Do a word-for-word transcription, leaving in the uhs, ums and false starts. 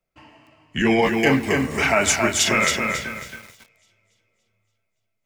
Your Emperor has returned.